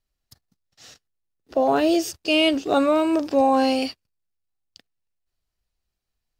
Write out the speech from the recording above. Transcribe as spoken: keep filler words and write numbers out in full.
Boy Skins, I'm a boy.